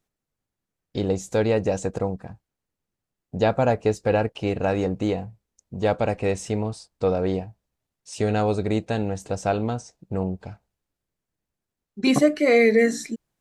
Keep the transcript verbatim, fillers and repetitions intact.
y la historia ya se trunca. Ya para qué esperar que irradie el día, ya para qué decimos todavía, si una voz grita en nuestras almas, nunca. Dice que eres